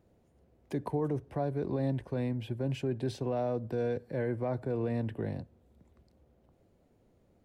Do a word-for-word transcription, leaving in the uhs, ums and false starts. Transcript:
The Court of Private Land Claims eventually disallowed the Arivaca land grant.